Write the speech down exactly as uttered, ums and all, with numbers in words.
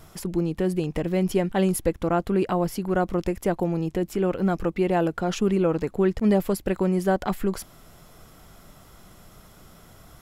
Subunități de intervenție ale inspectoratului au asigurat protecția comunităților în apropierea lăcașurilor de cult, unde a fost preconizat aflux